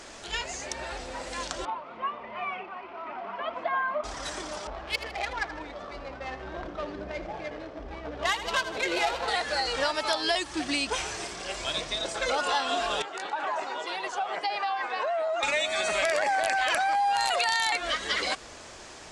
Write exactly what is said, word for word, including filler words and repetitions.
Wel met een leuk publiek. Wat een... Zien jullie zo meteen wel weer weg?